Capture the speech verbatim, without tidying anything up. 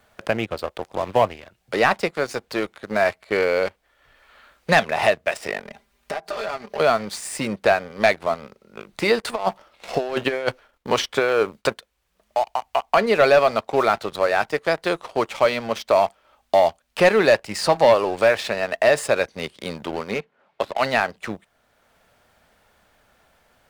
Nem igazatok van, van ilyen. A játékvezetőknek ö, nem lehet beszélni. Tehát olyan, olyan szinten meg van tiltva, hogy ö, most ö, tehát a, a, annyira le vannak korlátozva a játékvezetők, hogy ha én most a, a kerületi szavaló versenyen el szeretnék indulni, az anyám tyúk